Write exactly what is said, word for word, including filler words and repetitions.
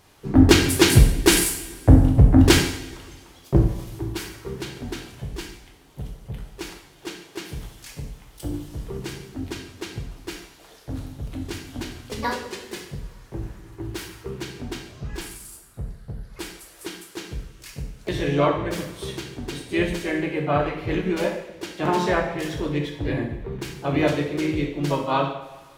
इस रिजॉर्ट में कुछ स्टेयर्स चढ़ने के बाद एक हिल व्यू है जहाँ से आप हिल्स को देख सकते हैं। अभी आप देखेंगे ये कुंभा बाग